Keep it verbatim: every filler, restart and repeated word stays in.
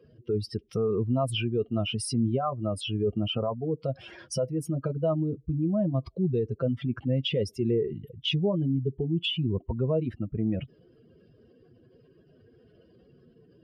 То есть это в нас живет наша семья, в нас живет наша работа. Соответственно, когда мы понимаем, откуда эта конфликтная часть или чего она недополучила, поговорив, например,